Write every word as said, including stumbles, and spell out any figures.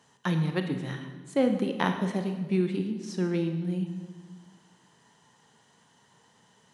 "I never do that," said the apathetic beauty serenely.